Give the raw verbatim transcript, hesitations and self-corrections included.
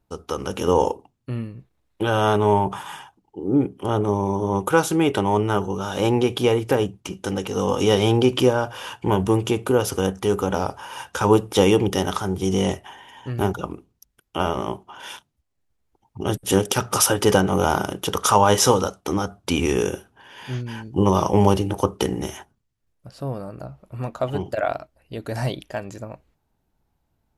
だったんだけど、うん。あの、んあの、クラスメイトの女の子が演劇やりたいって言ったんだけど、いや、演劇は、まあ、文系クラスがやってるから、被っちゃうよ、みたいな感じで、うん。なんか、あの、ちょ却下されてたのが、ちょっとかわいそうだったなっていううん。のが思い出に残ってんね。そうなんだ。まあ、かぶうん。ったら良くない感じの。